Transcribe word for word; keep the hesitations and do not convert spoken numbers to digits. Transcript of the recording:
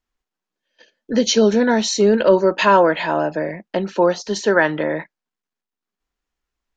The children are soon overpowered, however, and forced to surrender.